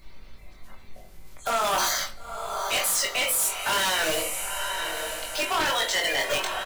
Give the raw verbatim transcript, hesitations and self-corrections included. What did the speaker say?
Oh, it's, it's, um, people are legitimately